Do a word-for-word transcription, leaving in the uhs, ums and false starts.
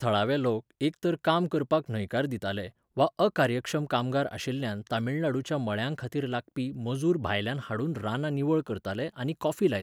थळावे लोक, एक तर काम करपाक न्हयकार दिताले, वा अकार्यक्षम कामगार आशिल्ल्यान तमिळनाडूच्या मळ्यांखातीर लागपी मजूर भायल्यान हाडून रानां निवळ करताले आनी कॉफी लायताले.